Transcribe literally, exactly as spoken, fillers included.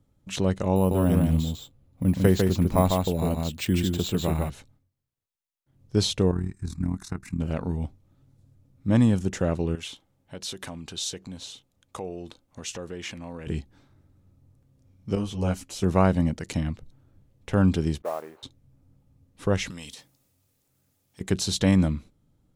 much like all other animals, when faced with impossible odds, choose to survive. This story is no exception to that rule. Many of the travelers had succumbed to sickness, cold, or starvation already. Those left surviving at the camp turned to these bodies. Fresh meat. It could sustain them,